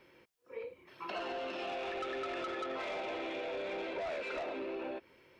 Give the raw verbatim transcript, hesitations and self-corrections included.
Viacom.